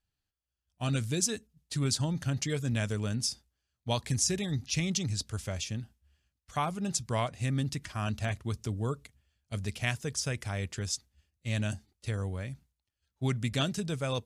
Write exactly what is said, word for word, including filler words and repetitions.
On a visit to his home country of the Netherlands, while considering changing his profession, Providence brought him into contact with the work of the Catholic psychiatrist Anna Terraway, who had begun to develop